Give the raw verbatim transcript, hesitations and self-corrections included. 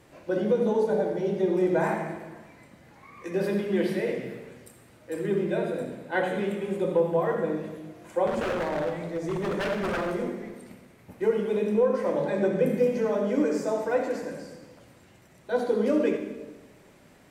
But even those that have made their way back, it doesn't mean they're safe. It really doesn't. Actually, it means the bombardment from Satan is even heavier on you. You're even in more trouble. And the big danger on you is self-righteousness. That's the real big